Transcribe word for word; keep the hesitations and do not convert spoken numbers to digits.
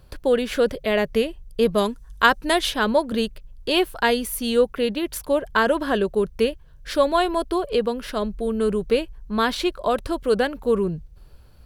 পরিশোধ এড়াতে এবং আপনার সামগ্রিক এফআইসিও ক্রেডিট স্কোর আরও ভাল করতে, সময়মতো এবং সম্পূর্ণরূপে মাসিক অর্থপ্রদান করুন।